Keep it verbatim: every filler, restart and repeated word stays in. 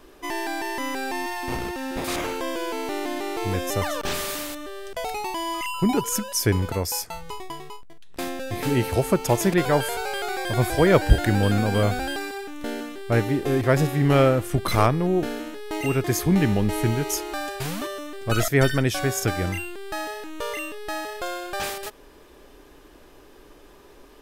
hundertsiebzehn, krass. Ich, ich hoffe tatsächlich auf, auf ein Feuer-Pokémon, aber... Weil, wie, ich weiß nicht, wie man Fukano oder das Hundemon findet. Aber das wäre halt meine Schwester gern.